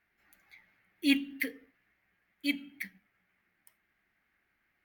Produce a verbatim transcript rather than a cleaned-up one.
Ith, ith.